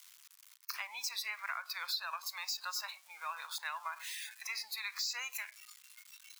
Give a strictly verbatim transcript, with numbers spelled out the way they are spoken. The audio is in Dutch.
En niet zozeer voor de auteurs zelf, tenminste dat zeg ik nu wel heel snel, maar het is natuurlijk zeker